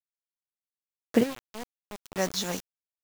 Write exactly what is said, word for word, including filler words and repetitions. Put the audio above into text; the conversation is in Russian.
Привет, Джой.